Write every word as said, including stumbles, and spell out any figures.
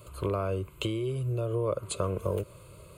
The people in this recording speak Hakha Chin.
Klai ti na ruah cang a um.